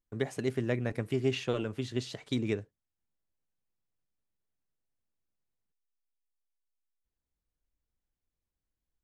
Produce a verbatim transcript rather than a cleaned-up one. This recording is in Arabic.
كان بيحصل ايه في اللجنه؟ كان في غش ولا مفيش غش؟ احكي لي كده.